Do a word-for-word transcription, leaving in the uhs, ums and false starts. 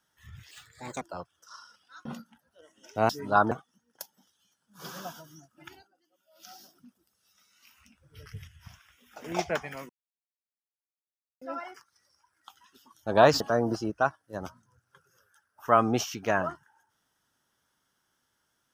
Angkat out. Ah, dami. Na guys, ito yung bisita. Yan. From Michigan.